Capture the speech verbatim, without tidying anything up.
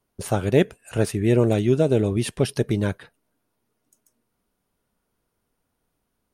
En Zagreb recibieron la ayuda del obispo Stepinac.